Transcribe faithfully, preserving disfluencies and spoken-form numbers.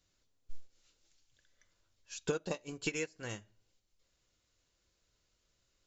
что то интересное